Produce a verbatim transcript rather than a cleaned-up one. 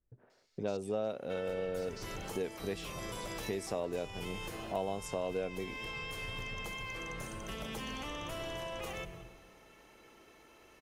Biraz daha eee işte fresh şey sağlayan, hani alan sağlayan bir